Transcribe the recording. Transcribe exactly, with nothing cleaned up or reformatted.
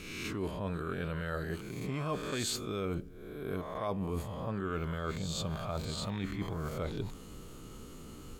issue of hunger in America. Can you help place the uh, problem with hunger in America in some context? How many people are affected?